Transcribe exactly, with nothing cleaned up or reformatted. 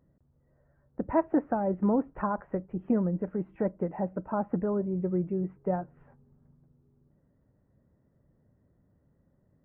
The pesticides most toxic to humans, if restricted, has the possibility to reduce deaths.